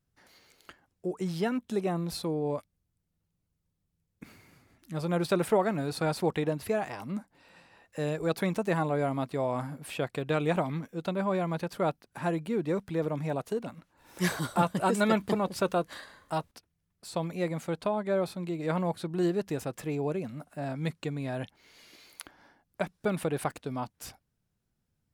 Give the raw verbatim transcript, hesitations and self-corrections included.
Och egentligen så... Alltså när du ställer frågan nu så har jag svårt att identifiera en. Eh, och jag tror inte att det handlar om att göra med att jag försöker dölja dem. Utan det har att göra med att jag tror att, herregud, jag upplever dem hela tiden. att, att, nej, men på något sätt att, att som egenföretagare och som gig, jag har nog också blivit det så här tre år in. Eh, mycket mer öppen för det faktum att